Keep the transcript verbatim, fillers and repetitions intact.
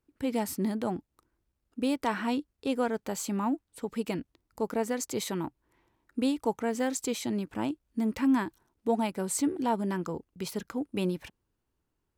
फैगासिनो दं। बे दाहाय एगार'तासिमाव सौफैगोन क'क्राझार स्टेसनाव। बे क'क्राझार स्टेसननिफ्राय नोंथाङा बङाइगावसिम लाबोनांगौ बिसोरखौ बेनिफ्राय।